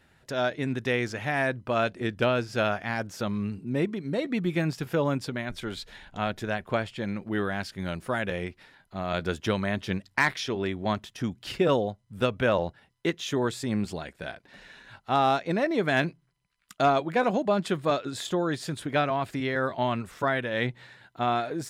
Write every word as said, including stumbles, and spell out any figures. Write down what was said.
uh, in the days ahead, but it does uh, add some, maybe maybe begins to fill in some answers uh, to that question we were asking on Friday. Uh, does Joe Manchin actually want to kill the bill? It sure seems like that. Uh, in any event, uh, we got a whole bunch of uh, stories since we got off the air on Friday. Uh,